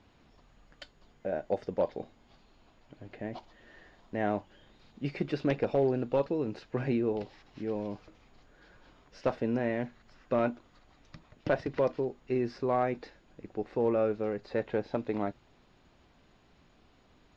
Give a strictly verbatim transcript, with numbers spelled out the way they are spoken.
uh, of the bottle. Okay, now you could just make a hole in the bottle and spray your your stuff in there, but plastic bottle is light, it will fall over, etc., something like